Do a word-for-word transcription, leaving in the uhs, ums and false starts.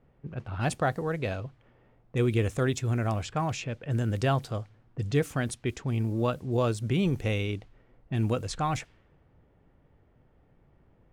at the highest bracket were to go, they would get a three thousand two hundred dollars scholarship, and then the delta, the difference between what was being paid and what the scholarship